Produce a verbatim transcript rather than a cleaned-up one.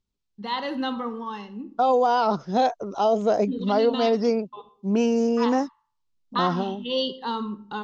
That is number one. Oh, wow. I was like, micromanaging, mean. I, uh-huh. I hate um. Uh,